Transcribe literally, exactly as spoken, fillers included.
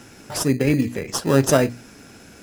Babyface, where it's like,